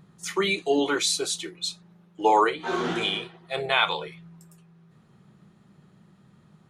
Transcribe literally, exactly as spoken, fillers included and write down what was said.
three older sisters, Lori, Lee, and Natalie.